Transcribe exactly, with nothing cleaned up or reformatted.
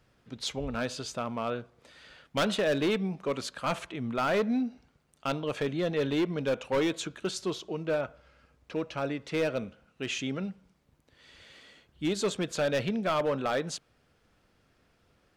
bezwungen heißt es da mal. Manche erleben Gottes Kraft im Leiden, andere verlieren ihr Leben in der Treue zu Christus unter totalitären Regimen. Jesus mit seiner Hingabe und Leidens